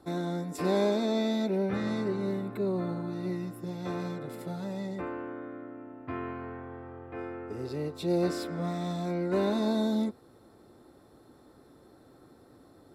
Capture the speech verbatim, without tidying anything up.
I'm tired of letting go without a fight. Is it just my luck?